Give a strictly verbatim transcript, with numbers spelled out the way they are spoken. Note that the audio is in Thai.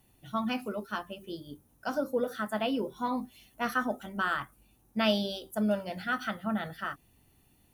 ห้องให้คุณลูกค้าฟรีๆก็คือคุณลูกค้าจะได้อยู่ห้องราคา หกพัน บาทในจำนวนเงิน ห้าพัน เท่านั้นค่ะ